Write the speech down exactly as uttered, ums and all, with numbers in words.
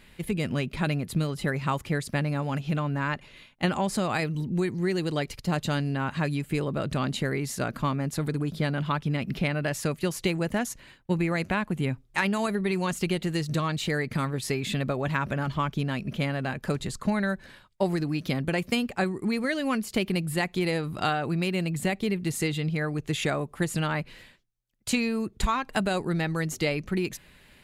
significantly cutting its military health care spending. I want to hit on that. And also, I w- really would like to touch on uh, how you feel about Don Cherry's uh, comments over the weekend on Hockey Night in Canada. So if you'll stay with us, we'll be right back with you. I know everybody wants to get to this Don Cherry conversation about what happened on Hockey Night in Canada, Coach's Corner, over the weekend. But I think I, we really wanted to take an executive, uh, we made an executive decision here with the show, Chris and I, to talk about Remembrance Day. Pretty